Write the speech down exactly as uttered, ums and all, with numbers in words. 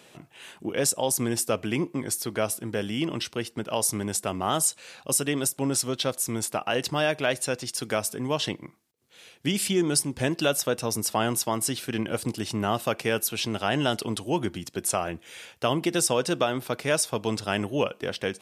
U S-Außenminister Blinken ist zu Gast in Berlin und spricht mit Außenminister Maas. Außerdem ist Bundeswirtschaftsminister Altmaier gleichzeitig zu Gast in Washington. Wie viel müssen Pendler zweitausendzweiundzwanzig für den öffentlichen Nahverkehr zwischen Rheinland und Ruhrgebiet bezahlen? Darum geht es heute beim Verkehrsverbund Rhein-Ruhr. Der stellt